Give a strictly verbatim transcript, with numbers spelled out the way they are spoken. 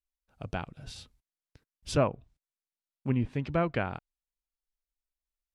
about us. So, when you think about God,